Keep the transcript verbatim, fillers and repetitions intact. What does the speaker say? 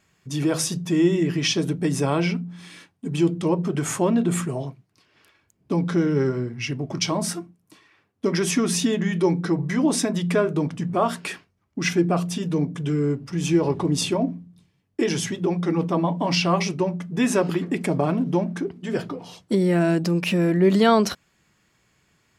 diversité et richesse de paysages, de biotopes, de faune et de flore. Donc, euh, j'ai beaucoup de chance. Donc, je suis aussi élu donc, au bureau syndical donc, du parc, où je fais partie donc, de plusieurs commissions. Et je suis donc notamment en charge donc, des abris et cabanes donc, du Vercors. Et euh, donc, euh, le lien entre